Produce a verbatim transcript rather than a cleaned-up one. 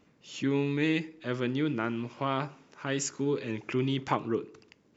Hume Avenue Nan Hua High School and Cluny Park Road